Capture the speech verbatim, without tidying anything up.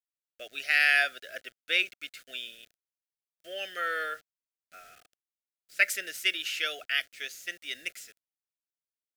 but we have a debate between former uh, Sex and the City show actress Cynthia Nixon